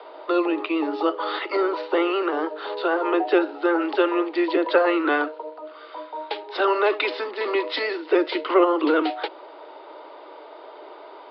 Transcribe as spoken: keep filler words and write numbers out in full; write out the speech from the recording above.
Americans are insane. So I'm just done some to China. So I'm not kissing the problem.